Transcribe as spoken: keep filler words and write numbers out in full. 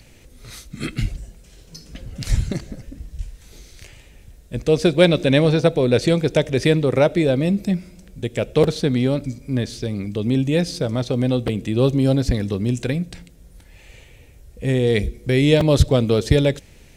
Entonces, bueno, tenemos esa población que está creciendo rápidamente, de catorce millones en dos mil diez a más o menos veintidós millones en el dos mil treinta. Eh, veíamos cuando hacía la